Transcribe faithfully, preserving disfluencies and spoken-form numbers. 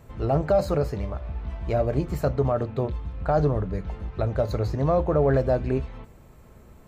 Lankasura cinema ಯಾವ ರೀತಿ ಸದ್ದು ಮಾಡುತ್ತೋ ಕಾದು ನೋಡಬೇಕು. ಲಂಕಾಸುರ ಸಿನಿಮಾವು ಕೂಡ ಒಳ್ಳೆಯದಾಗಲಿ.